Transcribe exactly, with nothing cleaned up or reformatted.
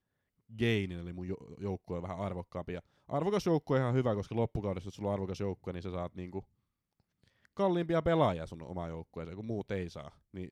gainin, eli mun joukkue on vähän arvokkaampi. Ja arvokas joukkue on ihan hyvä, koska loppukaudessa, jos sulla on arvokas joukkue, niin sä saat niinku kalliimpia pelaajia sun omaan joukkueeseen, kun muut ei saa. Niin